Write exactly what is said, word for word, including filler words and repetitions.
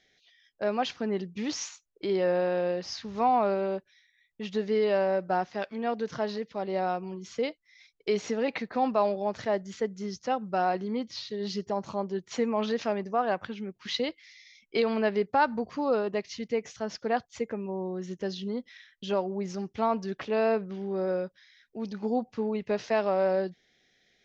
Euh, moi, je prenais le bus et euh, souvent, euh, je devais euh, bah, faire une heure de trajet pour aller à mon lycée. Et c'est vrai que quand bah, on rentrait à dix-sept dix-huit heures, bah, limite, je- j'étais en train de, tu sais, manger, faire mes devoirs et après, je me couchais. Et on n'avait pas beaucoup euh, d'activités extrascolaires, tu sais, comme aux États-Unis, genre où ils ont plein de clubs ou, euh, ou de groupes où ils peuvent faire euh,